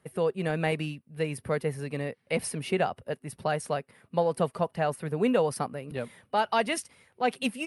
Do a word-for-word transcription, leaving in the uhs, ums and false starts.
thought, you know, maybe these protesters are going to F some shit up at this place, like Molotov cocktails through the window or something. Yep. But I just, like, if you